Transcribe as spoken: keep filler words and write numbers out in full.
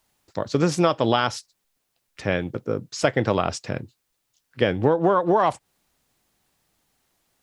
far. So this is not the last ten, but the second to last ten. Again, we're we're we're off